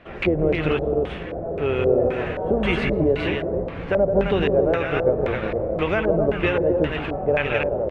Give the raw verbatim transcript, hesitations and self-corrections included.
que nuestros eh, sub diecisiete están a punto de ganar otro campeonato. Lo ganan, lo pierden, han hecho un gran labor.